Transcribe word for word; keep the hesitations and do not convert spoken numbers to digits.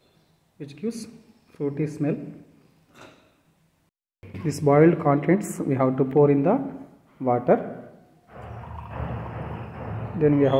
which gives fruity smell. This boiled contents we have to pour in the water. Then we have